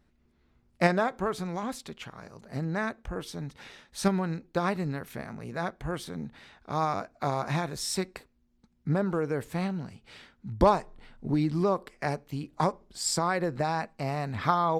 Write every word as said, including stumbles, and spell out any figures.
And that person lost a child, and that person, someone died in their family. That person uh, uh, had a sick member of their family. But we look at the upside of that and how